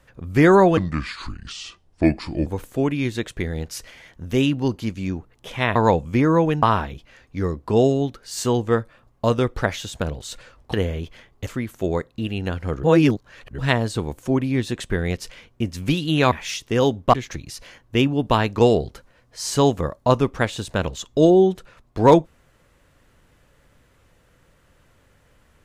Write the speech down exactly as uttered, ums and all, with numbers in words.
Vero Industries, folks with over forty years experience, they will give you cash. Vero and buy your gold, silver, other precious metals today at three four eight nine hundred. Oil has over forty years experience. It's V E R. They'll buy industries. They will buy gold, silver, other precious metals, old, broke.